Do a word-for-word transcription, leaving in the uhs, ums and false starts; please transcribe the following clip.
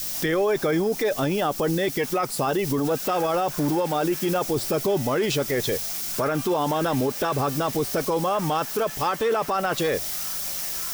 તેઓએ કહ્યું કે અહીં આપણને કેટલાક સારી ગુણવત્તાવાળા પૂર્વ માલિકીના પુસ્તકો મળી શકે છે, પરંતુ આમાંના મોટા ભાગના પુસ્તકોમાં માત્ર ફાટેલા પાના છે.